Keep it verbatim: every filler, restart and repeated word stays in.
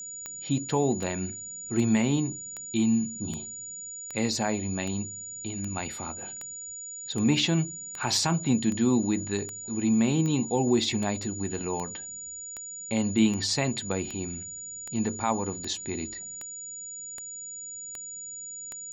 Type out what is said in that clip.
He told them, "Remain in me, as I remain in my Father." So mission has something to do with the remaining always united with the Lord and being sent by Him in the power of the Spirit.